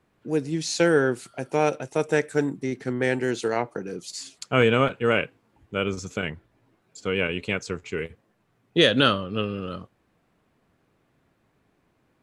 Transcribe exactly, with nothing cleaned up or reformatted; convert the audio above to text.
with you serve, I thought I thought that couldn't be commanders or operatives. Oh, you know what? You're right. That is the thing. So yeah, you can't serve Chewie. Yeah, no, no, no, no.